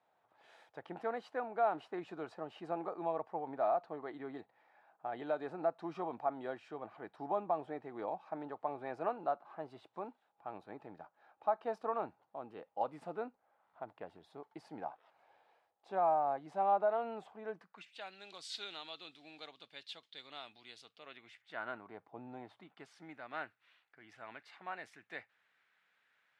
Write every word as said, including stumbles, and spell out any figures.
자, 김태원의 시대음감, 시대 이슈들 새로운 시선과 음악으로 풀어봅니다. 토요일과 일요일, 아, 일라디오에서는 낮 두 시 오 분, 밤 열 시 오 분 하루에 두 번 방송이 되고요. 한민족 방송에서는 낮 한 시 십 분 방송이 됩니다. 팟캐스트로는 언제 어디서든 함께 하실 수 있습니다. 자, 이상하다는 소리를 듣고 싶지 않는 것은 아마도 누군가로부터 배척되거나 무리해서 떨어지고 싶지 않은 우리의 본능일 수도 있겠습니다만 그 이상함을 참아냈을 때